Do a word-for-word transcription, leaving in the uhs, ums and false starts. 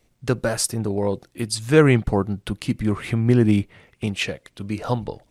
the best in the world, it's very important to keep your humility in check, to be humble.